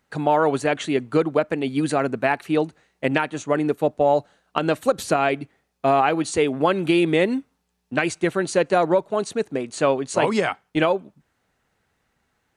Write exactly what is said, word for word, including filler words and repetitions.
Kamara was actually a good weapon to use out of the backfield and not just running the football. On the flip side, uh, I would say one game in, nice difference that uh, Roquan Smith made. So it's like, oh, yeah. you know,